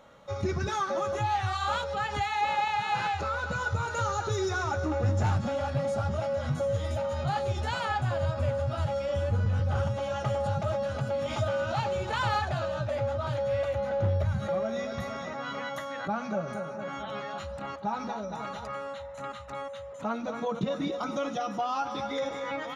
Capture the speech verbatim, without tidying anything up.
मुझे आपने कादा बना दिया टूट जाने वाले सब अलीदार रबे कबर के टूट जाने वाले सब अलीदार रबे कबर के बाबाजी कंद कंद कंद कोठे दी अंदर जा बाहर डिगे